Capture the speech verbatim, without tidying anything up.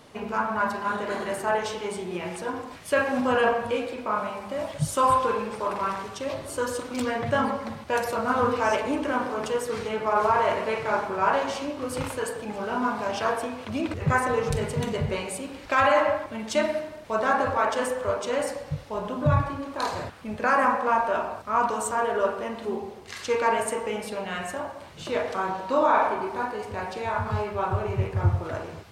Din Planul Național de Redresare și Reziliență, să cumpărăm echipamente, softuri informatice, să suplimentăm personalul care intră în procesul de evaluare-recalculare și inclusiv să stimulăm angajații din casele județene de pensii, care încep odată cu acest proces o dublă activitate. Intrarea în plată a dosarelor pentru cei care se pensionează și a doua activitate este aceea a evaluării recalculării.